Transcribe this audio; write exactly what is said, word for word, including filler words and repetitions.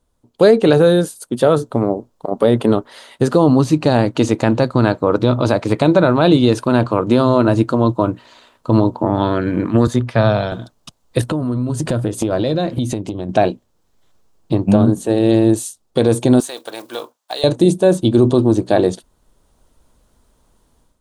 Puede que las hayas escuchado como, como puede que no. Es como música que se canta con acordeón, o sea, que se canta normal y es con acordeón, así como con, como con música, es como muy música festivalera y sentimental. Mm, Entonces, pero es que no sé, por ejemplo, hay artistas y grupos musicales.